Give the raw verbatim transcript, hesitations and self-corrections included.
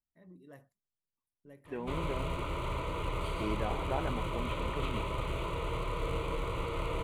Nó bị lệch lệch đúng đúng thì đó đó là một câu chuyện công nghiệp.